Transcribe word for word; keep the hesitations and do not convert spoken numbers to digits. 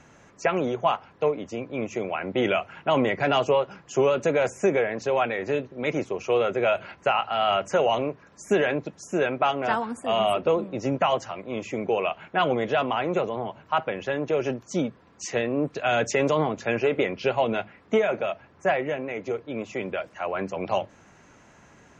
江宜桦都已经应讯完毕了。那我们也看到说，除了这个四个人之外呢，也就是媒体所说的这个杂呃侧王四人四人帮呢，呃都已经到场应讯过了。那我们也知道，马英九总统他本身就是继前呃前总统陈水扁之后呢，第二个在任内就应讯的台湾总统。